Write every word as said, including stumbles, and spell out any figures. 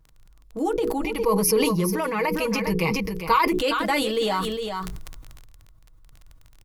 ஊட்டி கூட்டிட்டு போக சொல்லி எவ்வளவு நாளா கெஞ்சிட்டு இருக்கேன். காது கேக்குதா இல்லையா? இல்லையா